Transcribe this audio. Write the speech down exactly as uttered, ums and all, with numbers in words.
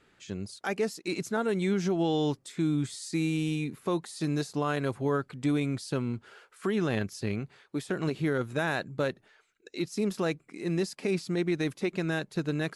I guess it's not unusual to see folks in this line of work doing some freelancing. We certainly hear of that, but it seems like in this case, maybe they've taken that to the next